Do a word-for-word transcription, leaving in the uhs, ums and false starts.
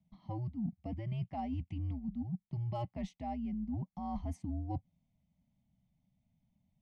ಹೌದು, ಬದನೆಕಾಯಿ ತಿನ್ನುವುದು ತುಂಬಾ ಕಷ್ಟ ಎಂದು ಆ ಹಸು ಒಪ್ಪಿತು.